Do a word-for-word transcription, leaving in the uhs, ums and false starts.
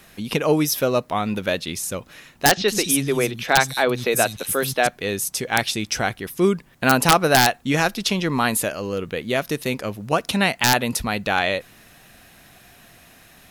You can always fill up on the veggies. So that's just the easy way to track. I would say that's the first step, is to actually track your food. And on top of that, you have to change your mindset a little bit. You have to think of, what can I add into my diet